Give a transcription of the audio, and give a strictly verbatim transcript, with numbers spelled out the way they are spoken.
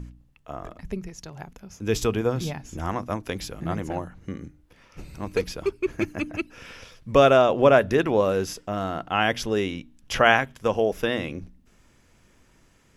Uh, I think they still have those. They still do those? Yes. No, I don't, I don't think so. I Not anymore. So. I don't think so. But uh, what I did was uh, I actually tracked the whole thing